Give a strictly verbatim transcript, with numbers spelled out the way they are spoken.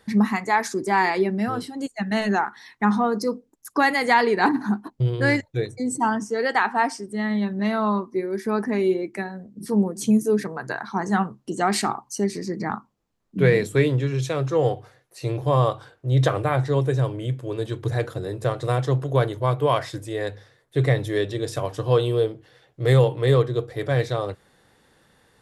什么寒假、暑假呀，也没有嗯兄弟姐妹的，然后就关在家里的，所以嗯嗯，对。自己想学着打发时间，也没有比如说可以跟父母倾诉什么的，好像比较少，确实是这样。对，嗯。所以你就是像这种情况，你长大之后再想弥补，那就不太可能。长长大之后，不管你花多少时间，就感觉这个小时候因为没有没有这个陪伴上。